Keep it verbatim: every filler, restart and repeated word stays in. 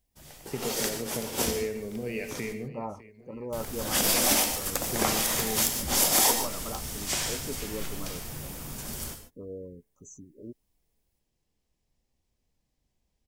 Sí, porque vas a estar jodiendo, ¿no? Y así, ¿no? Claro, siempre va a ser más. Sí, sí. Bueno, pará, este sería el primer reto. Eh, que sí,